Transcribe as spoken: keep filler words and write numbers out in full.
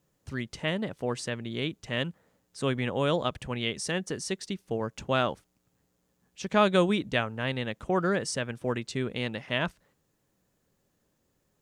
three ten at four seventy-eight ten. Soybean oil up twenty-eight cents at sixty-four twelve. Chicago wheat down nine and a quarter at seven forty-two and a half.